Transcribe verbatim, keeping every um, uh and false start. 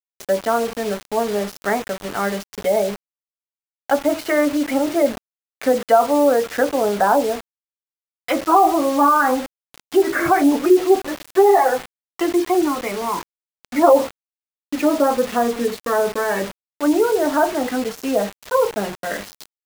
that Jonathan the Foremost rank of an artist today. A picture he painted could double or triple in value. It's all a lie. He's crying weak with despair. Does he paint all day long? No. He draws advertisements for our bread. When you and your husband come to see us, telephone first.